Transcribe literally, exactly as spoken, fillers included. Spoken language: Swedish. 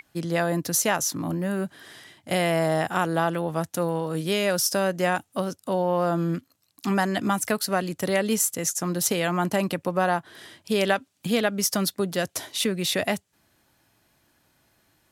vilja och entusiasm. Och nu eh, alla har lovat att ge och stödja. Och, och, men man ska också vara lite realistisk som du säger. Om man tänker på bara hela, hela biståndsbudget tjugo tjugoett.